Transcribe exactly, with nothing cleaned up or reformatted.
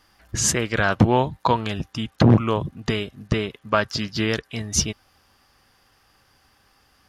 Se graduó con el título de de Bachiller en Ciencias.